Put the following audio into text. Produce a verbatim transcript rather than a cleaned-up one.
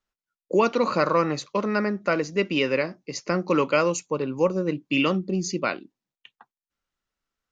Cuatro jarrones ornamentales de piedra están colocados por el borde del pilón principal.